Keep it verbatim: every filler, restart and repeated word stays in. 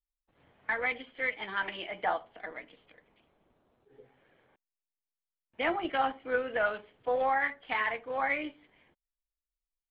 are registered and how many adults are registered. Then we go through those four categories